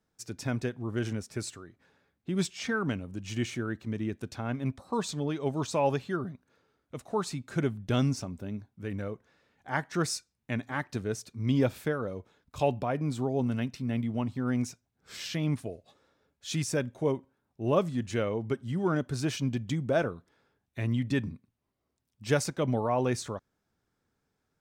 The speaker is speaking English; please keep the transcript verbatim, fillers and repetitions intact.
attempt at revisionist history. He was chairman of the Judiciary Committee at the time and personally oversaw the hearing. Of course, he could have done something, they note. Actress and activist Mia Farrow called Biden's role in the nineteen ninety-one hearings shameful. She said, quote, "Love you, Joe, but you were in a position to do better, and you didn't." Jessica Morales